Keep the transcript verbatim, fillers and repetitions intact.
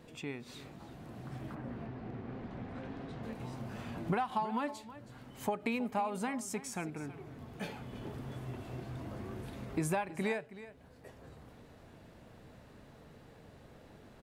Cheers. Beta, how much? fourteen thousand six hundred. Is that clear?